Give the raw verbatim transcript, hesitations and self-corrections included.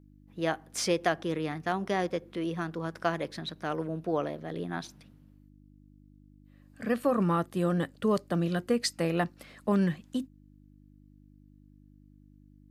Ja zeta-kirjainta on käytetty ihan tuhatkahdeksansataaluvun puoleen väliin asti. Reformaation tuottamilla teksteillä on it-